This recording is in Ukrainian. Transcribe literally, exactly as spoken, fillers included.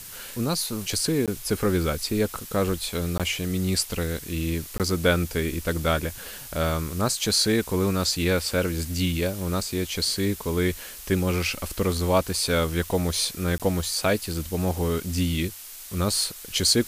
У нас в часи цифровізації, як кажуть наші міністри і президенти і так далі, у нас часи, коли у нас є сервіс Дія, у нас є часи, коли ти можеш авторизуватися в якомусь, на якомусь сайті за допомогою Дії. У нас часи,